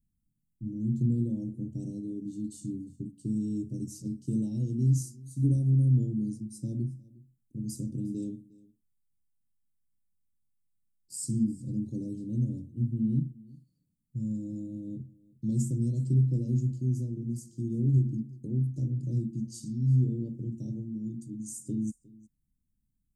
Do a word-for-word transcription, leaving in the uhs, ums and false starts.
Muito melhor comparado ao objetivo, porque parecia que lá eles seguravam na mão mesmo, sabe? Pra você aprender. Sim, era um colégio menor. Uhum. Ah, mas também era aquele colégio que os alunos que ou repi- ou estavam para repetir ou aprontavam muito, eles todos